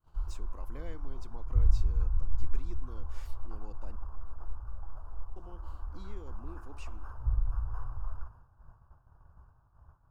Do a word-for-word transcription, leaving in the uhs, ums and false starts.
всеуправляемая демократия, там, гибридная, вот, они... и мы, в общем...